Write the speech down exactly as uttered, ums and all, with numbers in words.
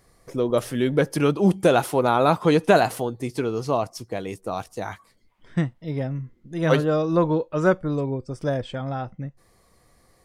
lóg a fülükbe, tudod, úgy telefonálnak, hogy a telefont így tudod az arcuk elé tartják. Igen, igen, hogy, hogy a logó, az Apple logót azt lehessen látni.